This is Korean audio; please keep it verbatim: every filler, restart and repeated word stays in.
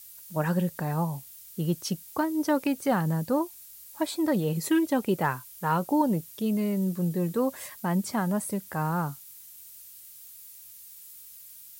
뭐라 그럴까요? 이게 직관적이지 않아도 훨씬 더 예술적이다라고 느끼는 분들도 많지 않았을까.